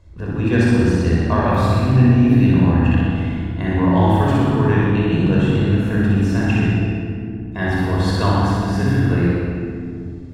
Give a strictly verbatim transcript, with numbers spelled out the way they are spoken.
that we just listed are of Scandinavian origin and were all first recorded in English in the thirteenth century. As for skunk specifically,